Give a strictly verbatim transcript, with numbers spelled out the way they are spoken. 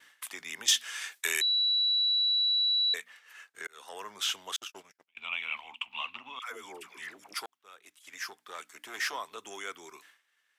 dediğimiz e, e, havanın ısınması sonucu meydana gelen hortumlardır. Bu öyle bir hortum değil. Bu çok daha etkili, çok daha kötü ve şu anda doğuya doğru